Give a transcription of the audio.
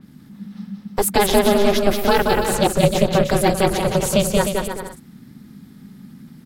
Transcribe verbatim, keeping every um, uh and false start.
Скажи мне, что в Ферберкс я плачу только за тем, чтобы сесть.